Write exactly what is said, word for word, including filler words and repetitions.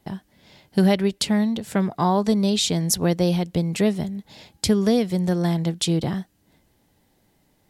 who had returned from all the nations where they had been driven to live in the land of Judah.